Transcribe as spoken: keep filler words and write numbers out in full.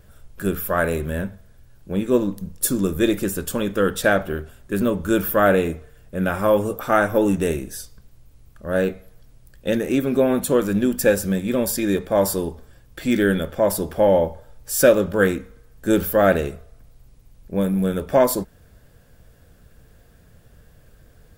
Good Friday, man. When you go to Leviticus, the twenty-third chapter, there's no Good Friday in the high holy days. All right. And even going towards the New Testament, you don't see the Apostle Peter and the Apostle Paul celebrate Good Friday. When, when the Apostle